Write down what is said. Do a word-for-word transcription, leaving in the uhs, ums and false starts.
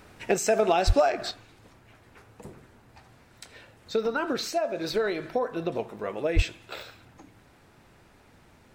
and seven last plagues. So the number seven is very important in the book of Revelation.